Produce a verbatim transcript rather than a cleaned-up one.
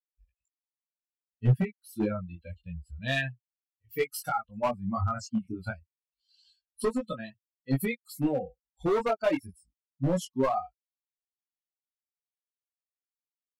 エフエックス 選んでいただきたいんですよね。エフエックス かと思わずにまあ話聞いてください。そうするとね、エフエックス の講座解説、もしくは